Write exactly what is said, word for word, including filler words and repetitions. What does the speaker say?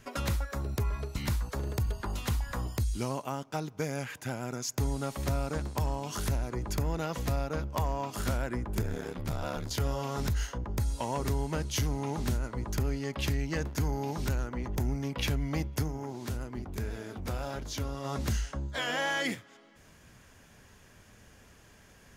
لااقل بهتر از تو نفر آخری، تو نفر آخری دلبر جان. آروم جونمی تو یکی یه دونمی، اونی که میدونمی دلبر جان. ای